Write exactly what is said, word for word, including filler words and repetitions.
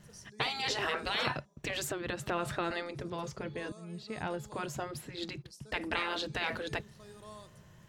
Aj nie, že hambla. Tým, že som vyrastala s chalanmi, mi to bolo skôr prirodzenejšie, ale skôr som si vždy tak brala, že to je akože tak